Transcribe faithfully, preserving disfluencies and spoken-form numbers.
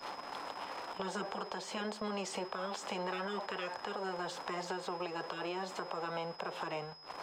Les aportacions municipals tindran el caràcter de despeses obligatòries de pagament preferent.